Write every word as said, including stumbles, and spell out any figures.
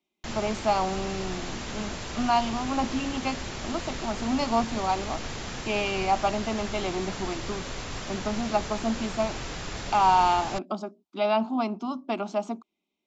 empresa, un, un, un algo, una clínica, no sé cómo es, un negocio o algo que aparentemente le vende juventud. Entonces la cosa empieza a, o sea, le dan juventud, pero se hace